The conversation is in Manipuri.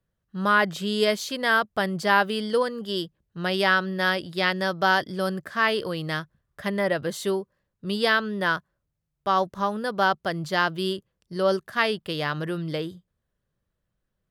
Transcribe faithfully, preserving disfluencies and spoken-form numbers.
ꯃꯥꯓꯤ ꯑꯁꯤꯅ ꯄꯟꯖꯥꯕꯤ ꯂꯣꯟꯒꯤ ꯃꯌꯥꯝꯅ ꯌꯥꯅꯕ ꯂꯣꯟꯈꯥꯏ ꯑꯣꯏꯅ ꯈꯟꯅꯔꯕꯁꯨ ꯃꯤꯌꯥꯝꯅ ꯄꯥꯎ ꯐꯥꯎꯅꯕ ꯄꯟꯖꯥꯕꯤ ꯂꯣꯜꯈꯥꯏ ꯀꯌꯥꯃꯔꯨꯝ ꯂꯩ꯫